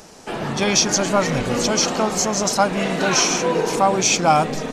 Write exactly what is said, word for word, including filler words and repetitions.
Dzieje się coś ważnego, coś, to, co zostawi dość trwały ślad.